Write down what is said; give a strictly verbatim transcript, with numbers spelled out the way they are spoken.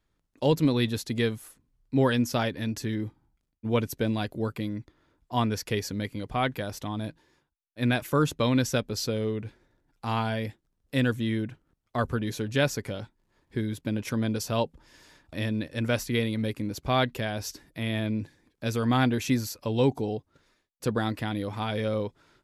ultimately just to give more insight into what it's been like working on this case and making a podcast on it. In that first bonus episode, I interviewed our producer, Jessica, who's been a tremendous help in investigating and making this podcast. And as a reminder, she's a local to Brown County, Ohio,